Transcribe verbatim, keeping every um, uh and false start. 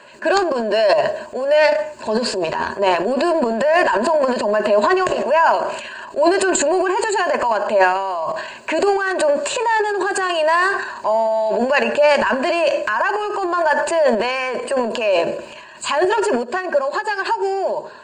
그런 분들 오늘 더 좋습니다. 네, 모든 분들, 남성분들 정말 대환영이고요. 오늘 좀 주목을 해주셔야 될 것 같아요. 그동안 좀 티나는 화장이나 어 뭔가 이렇게 남들이 알아볼 것만 같은 내 좀 이렇게 자연스럽지 못한 그런 화장을 하고